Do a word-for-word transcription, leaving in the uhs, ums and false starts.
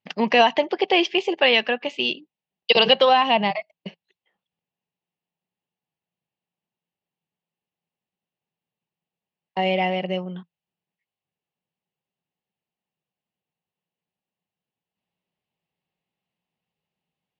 Aunque va a estar un poquito difícil, pero yo creo que sí. Yo creo que tú vas a ganar. A ver, a ver, de uno.